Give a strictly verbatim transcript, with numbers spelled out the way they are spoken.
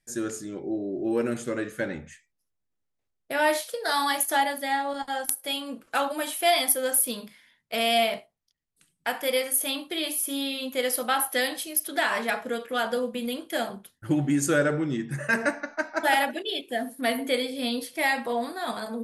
assim, ou, ou era uma história diferente? Eu acho que não, a história delas tem algumas diferenças, assim. É, a Teresa sempre se interessou bastante em estudar, já por outro lado, a Ruby nem tanto. Rubi só era bonita. Ela era bonita, mas inteligente, que é bom, não. Ela não